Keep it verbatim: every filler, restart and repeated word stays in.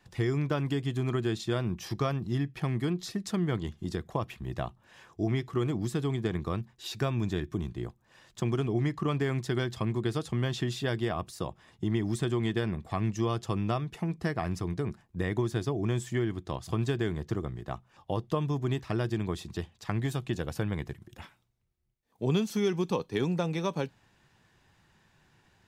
대응 단계 기준으로 제시한 주간 일평균 칠천 명이 이제 코앞입니다. 오미크론이 우세종이 되는 건 시간 문제일 뿐인데요. 정부는 오미크론 대응책을 전국에서 전면 실시하기에 앞서 이미 우세종이 된 광주와 전남, 평택, 안성 등 네 곳에서 오는 수요일부터 선제 대응에 들어갑니다. 어떤 부분이 달라지는 것인지 장규석 기자가 설명해 드립니다. 오는 수요일부터 대응 단계가 발